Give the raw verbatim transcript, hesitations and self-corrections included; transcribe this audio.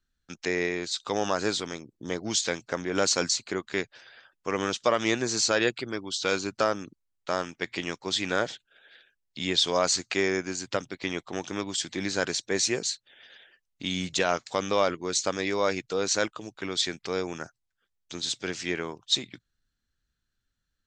Es como más eso, me, me gusta. En cambio, la sal sí creo que, por lo menos para mí es necesaria, que me gusta desde tan, tan pequeño cocinar y eso hace que desde tan pequeño como que me guste utilizar especias y ya cuando algo está medio bajito de sal como que lo siento de una. Entonces prefiero, sí,